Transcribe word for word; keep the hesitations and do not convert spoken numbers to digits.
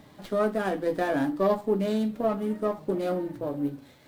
بچه‌ها در به درن، گاه خونه این پا می‌رید گاه خونه اون پا می‌رید.